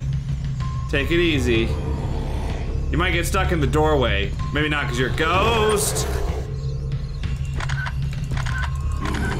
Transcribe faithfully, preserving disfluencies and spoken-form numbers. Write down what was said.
Take it easy. You might get stuck in the doorway. Maybe not because you're a ghost.